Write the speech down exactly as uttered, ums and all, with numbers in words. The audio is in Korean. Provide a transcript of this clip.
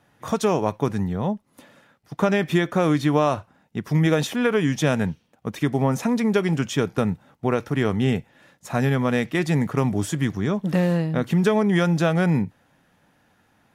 커져 왔거든요. 북한의 비핵화 의지와 이 북미 간 신뢰를 유지하는 어떻게 보면 상징적인 조치였던 모라토리엄이 사 년여 만에 깨진 그런 모습이고요. 네. 김정은 위원장은